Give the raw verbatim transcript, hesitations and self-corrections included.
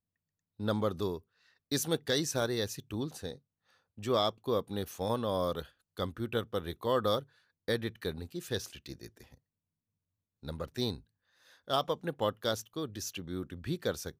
Number دو، اس میں کئی سارے ایسے ٹولز ہیں جو آپ کو اپنے فون اور کمپیوٹر پر ریکارڈ اور ایڈٹ کرنے کی فیسلٹی دیتے ہیں۔ نمبر تین، آپ اپنے پوڈ کاسٹ کو ڈسٹریبیوٹ بھی کر سکتے